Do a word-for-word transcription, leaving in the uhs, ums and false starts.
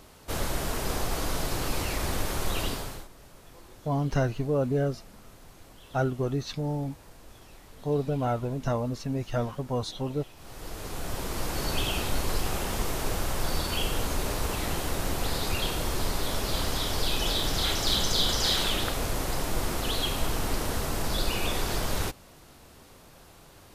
با آن ترکیب عالی از الگوریتم و خرد مردمی توانستیم یک حلقه بازخورد